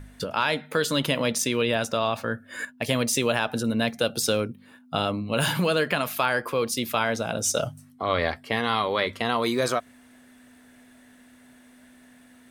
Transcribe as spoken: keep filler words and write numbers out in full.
So I personally can't wait to see what he has to offer. I can't wait to see what happens in the next episode, um, what, what other kind of fire quotes he fires at us. So. Oh, yeah. Cannot wait. Cannot wait. You guys are